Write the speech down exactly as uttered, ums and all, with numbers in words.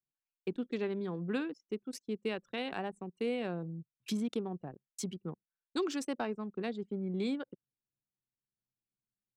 Et tout ce que j'avais mis en bleu, c'était tout ce qui était attrait à la santé, hem, physique et mentale, typiquement. Donc je sais par exemple que là, j'ai fini le livre